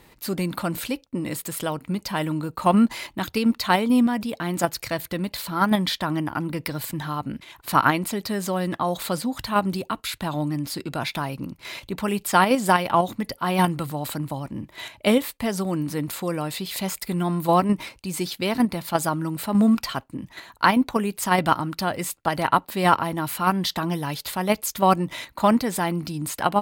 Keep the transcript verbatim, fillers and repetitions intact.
Zu den Konflikten ist es laut Mitteilung gekommen, nachdem Teilnehmer die Einsatzkräfte mit Fahnenstangen angegriffen haben. Vereinzelte sollen auch versucht haben, die Absperrungen zu übersteigen. Die Polizei sei auch mit Eiern beworfen worden. Elf Personen sind vorläufig festgenommen worden, die sich während der Versammlung vermummt hatten. Ein Polizeibeamter ist bei der Abwehr einer Fahnenstange leicht verletzt worden, konnte seinen Dienst aber